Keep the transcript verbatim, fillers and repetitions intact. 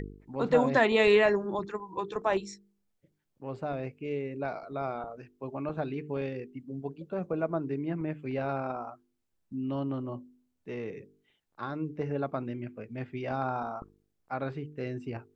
¿O Vos te sabés, gustaría ir a algún otro, otro país? vos sabés que la, la, después cuando salí fue tipo un poquito después de la pandemia me fui a... No, no, no. de- antes de la pandemia fue. Me fui a, a Resistencia.